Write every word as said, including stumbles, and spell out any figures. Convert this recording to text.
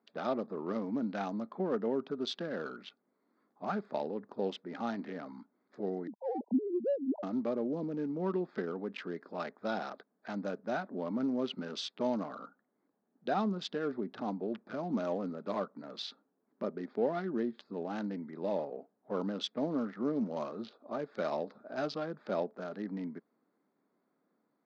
out of the room and down the corridor to the stairs. I followed close behind him, for we none but a woman in mortal fear would shriek like that, and that that woman was Miss Stoner. Down the stairs we tumbled pell-mell in the darkness, but before I reached the landing below, where Miss Stoner's room was, I felt, as I had felt that evening before,